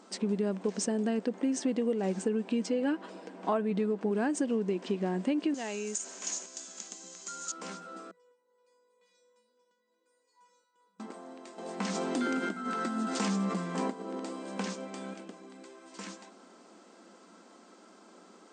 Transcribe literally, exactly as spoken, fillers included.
आज की वीडियो आपको पसंद आए तो प्लीज़ वीडियो को लाइक ज़रूर कीजिएगा और वीडियो को पूरा ज़रूर देखिएगा। Thank you guys.